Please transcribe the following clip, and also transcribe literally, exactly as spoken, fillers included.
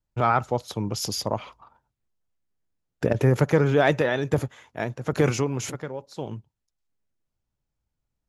مش عارف واتسون بس الصراحة. انت أنت فاكر، يعني انت يعني انت ف... يعني انت فاكر جون مش فاكر واتسون؟